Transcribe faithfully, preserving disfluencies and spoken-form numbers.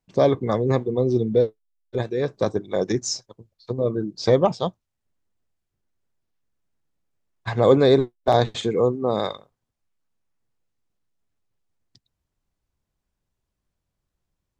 بتاع اللي كنا عاملينها قبل ما انزل امبارح ديت بتاعت الديتس، وصلنا للسابع صح؟ احنا قلنا ايه العاشر؟ قلنا